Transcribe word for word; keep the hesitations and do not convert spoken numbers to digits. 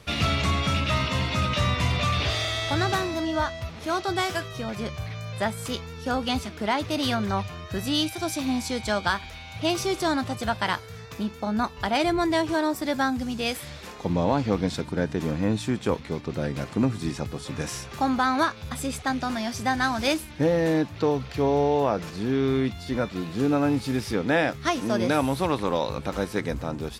この番組は京都大学教授、雑誌表現者クライテリオンの藤井聡編集長が編集長の立場から日本のあらゆる問題を評論する番組です。こんばんは、表現者クライテリオン編集長、京都大学の藤井聡です。こんばんは、アシスタントの吉田直です。えーっと今日はじゅういちがつじゅうしちにちですよね。はい、そうです。だからもうそろそろ高市政権誕生し